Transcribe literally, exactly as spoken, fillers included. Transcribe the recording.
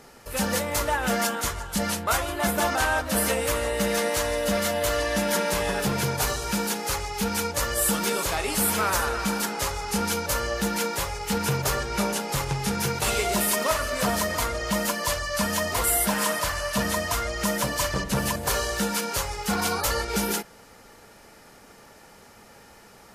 Canela, baila hasta amanecer. Sonido Carisma. Y el Scorpio.